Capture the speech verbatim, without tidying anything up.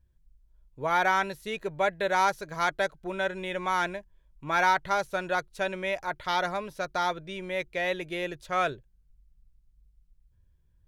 वाराणसीक बड्ड रास घाटक पुनर्निर्माण मराठा संरक्षणमे अठारहम शताब्दीमे कयल गेल छल।